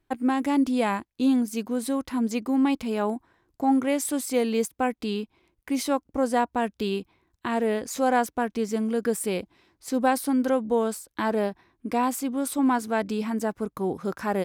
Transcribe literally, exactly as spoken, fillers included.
महात्मा गान्धीआ इं जिगुजौ थामजिगु मायथाइयाव कंग्रेस स'शियेलिस्ट पार्टी, कृषक प्रजा पार्टी आरो स्वराज पार्टीजों लोगोसे सुभाष चन्द्र ब'स आरो गासिबो समाजवादी हान्जाफोरखौ होखारो।